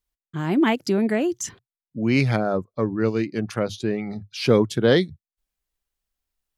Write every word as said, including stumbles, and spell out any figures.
Hi, Mike. Doing great. We have a really interesting show today.